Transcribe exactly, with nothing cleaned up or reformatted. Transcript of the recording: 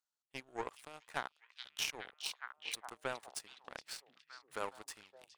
He wore a fur cap and shorts, was of the velveteen race, velveteeny.